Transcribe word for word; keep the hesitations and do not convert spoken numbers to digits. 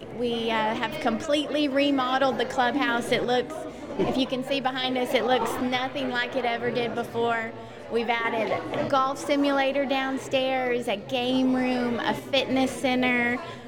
We uh, have completely remodeled the clubhouse. It looks, if you can see behind us, it looks nothing like it ever did before. We've added a golf simulator downstairs, a game room, a fitness center.